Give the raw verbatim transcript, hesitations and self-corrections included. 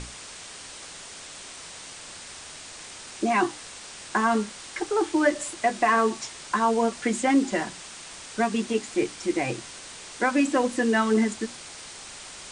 Now, a um, couple of words about our presenter, Ravi Dixit, today. Ravi is also known as the